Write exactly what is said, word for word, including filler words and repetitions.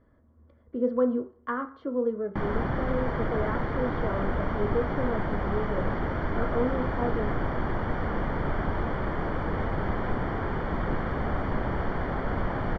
Because when you actually review the studies, what they actually show is that the addiction-like behaviors are only present